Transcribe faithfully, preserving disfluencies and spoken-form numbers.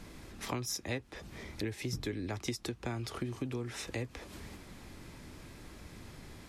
Franz Epp est le fils de l'artiste peintre Rudolf Epp.